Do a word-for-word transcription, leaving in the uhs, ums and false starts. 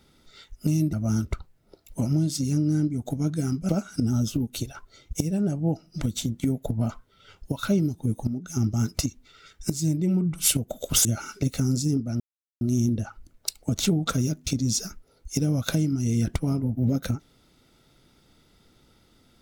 ngende abantu omwezi yaŋŋambye okubagamba n'azuukira era nabo bwe kijja okuba. Wakayima kwe kumugamba nti nze ndi muddusi okukusa leka nze mba ŋŋenda. Wakiwuka yakkiriza era Wakayima ye yatwala obubaka